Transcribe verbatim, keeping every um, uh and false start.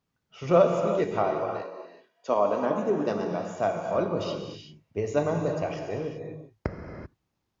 راست میگه پروانه. تا حالا ندیده بودم انقدر سرحال باشی. بزنم به تخته.